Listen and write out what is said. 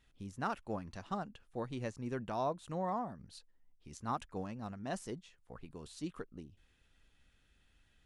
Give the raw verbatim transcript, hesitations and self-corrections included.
He's not going to hunt, for he has neither dogs nor arms. He's not going on a message, for he goes secretly.